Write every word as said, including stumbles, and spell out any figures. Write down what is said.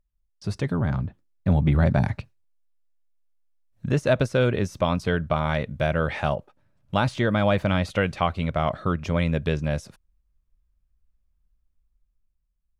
So stick around and we'll be right back. This episode is sponsored by BetterHelp. Last year, my wife and I started talking about her joining the business